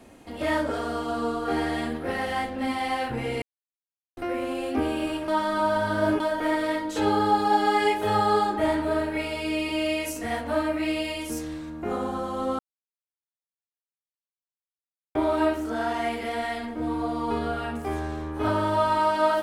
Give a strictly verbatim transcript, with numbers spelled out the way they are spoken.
Yellow and red Mary, bringing love and joyful memories, memories. Oh, warmth, light and warmth.